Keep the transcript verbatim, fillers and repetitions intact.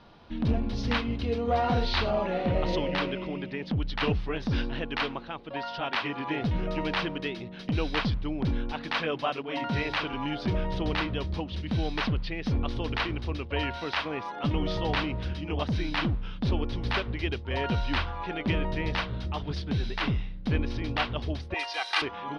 Let me see you get around, shorty. I saw you in the corner dancing with your girlfriends. I had to build my confidence, try to get it in. You're intimidating, you know what you're doing. I can tell by the way you dance to the music. So I need to approach before I miss my chance. I saw the feeling from the very first glance. I know you saw me, you know I seen you. So a two-step to get a better view. Can I get a dance? I whispered in the ear. Then it seemed like the whole stage got clear.